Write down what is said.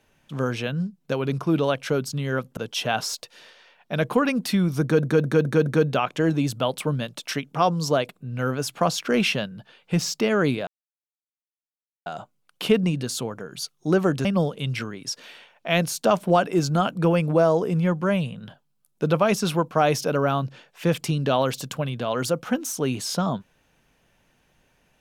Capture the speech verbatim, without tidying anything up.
version that would include electrodes near the chest. And according to the good, good, good, good, good doctor, these belts were meant to treat problems like nervous prostration, hysteria, kidney disorders, liver, spinal injuries, and stuff what is not going well in your brain. The devices were priced at around fifteen dollars to twenty dollars, a princely sum.